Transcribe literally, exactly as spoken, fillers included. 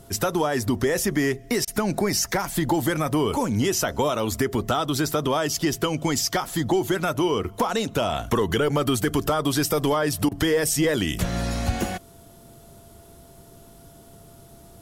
Estaduais do P S B estão com SCAF Governador. Conheça agora os deputados estaduais que estão com SCAF Governador quarenta. Programa dos Deputados Estaduais do P S L.